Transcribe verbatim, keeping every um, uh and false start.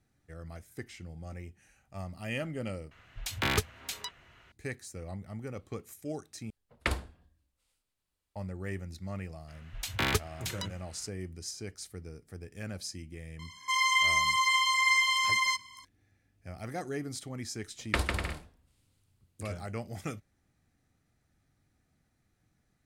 or my fictional money. Um, I am going to picks though. I'm, I'm going to put fourteen on the Ravens money line. Um, okay. And then I'll save the six for the, for the N F C game. Um, I, you know, I've got Ravens twenty-six, Chiefs twenty, but okay. I don't want to